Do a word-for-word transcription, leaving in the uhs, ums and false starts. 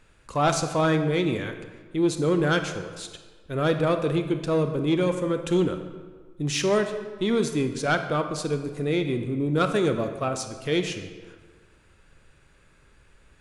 Classifying maniac, he was no naturalist, and I doubt that he could tell a bonito from a tuna. In short, he was the exact opposite of the Canadian who knew nothing about classification.